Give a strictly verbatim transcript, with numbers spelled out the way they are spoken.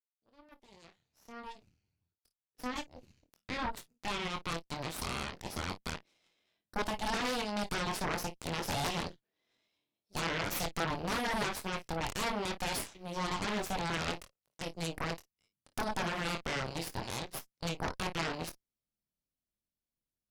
En mä tiedä. Se oli... Se oli... Aluksi täällä täyttämässä ääntössä, että kotakin lähinnä mitään suosikkina siihen. Ja sitten oli neljäksi, vaikka tuli ennätys, niin se oli vähän sellainen, että et niinku, et tuota vähän epäonnistuneen, niinku epäonnistuneen.